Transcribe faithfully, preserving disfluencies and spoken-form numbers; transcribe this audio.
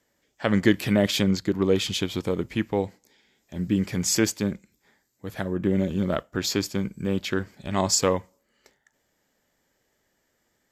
having good connections, good relationships with other people, and being consistent with how we're doing it, you know, that persistent nature, and also